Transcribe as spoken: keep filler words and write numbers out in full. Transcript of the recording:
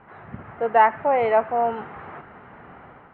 তো দেখো এরকম